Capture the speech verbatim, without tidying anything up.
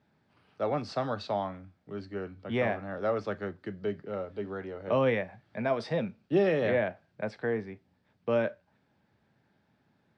That one summer song was good. Like yeah. Calvin Harris. That was like a good big uh, big radio hit. Oh, yeah. And that was him. Yeah, yeah, yeah. Yeah, that's crazy. But